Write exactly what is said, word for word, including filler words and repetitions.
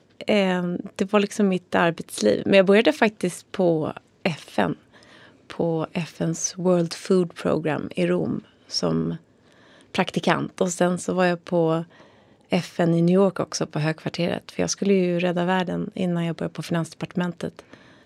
Eh, det var liksom mitt arbetsliv. Men jag började faktiskt på F N. På F N:s World Food Program i Rom som praktikant. Och sen så var jag på F N i New York också på högkvarteret. För jag skulle ju rädda världen innan jag började på Finansdepartementet.